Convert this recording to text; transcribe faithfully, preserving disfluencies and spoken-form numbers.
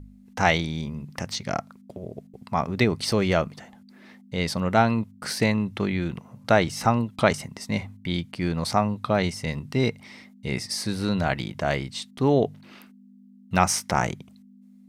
隊員たちがこう、まあ、腕を競い合うみたいな、えー、そのランク戦というのだいさんかい戦ですね。B 級のさんかい戦で、えー、鈴成大地と那須隊